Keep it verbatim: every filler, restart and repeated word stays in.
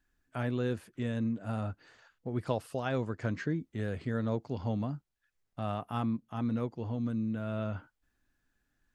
I live in uh, what we call flyover country uh, here in Oklahoma. Uh, I'm I'm an Oklahoman uh,